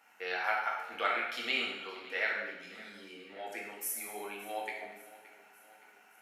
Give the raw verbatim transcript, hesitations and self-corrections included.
eh, appunto arricchimento in termini di nuove nozioni, nuove